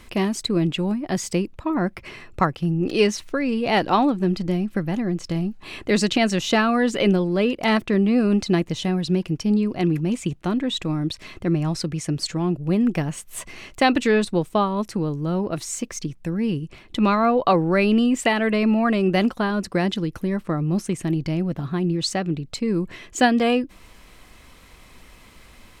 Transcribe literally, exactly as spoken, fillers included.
To enjoy a state park. Parking is free at all of them today for Veterans Day. There's a chance of showers in the late afternoon. Tonight the showers may continue and we may see thunderstorms. There may also be some strong wind gusts. Temperatures will fall to a low of sixty-three. Tomorrow, a rainy Saturday morning, then clouds gradually clear for a mostly sunny day with a high near seventy-two. Sunday,